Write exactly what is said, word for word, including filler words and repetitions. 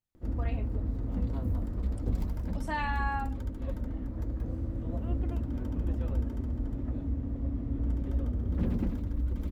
por ejemplo. O sea...